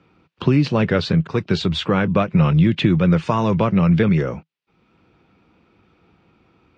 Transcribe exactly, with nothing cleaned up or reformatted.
Please like us and click the subscribe button on YouTube and the follow button on Vimeo.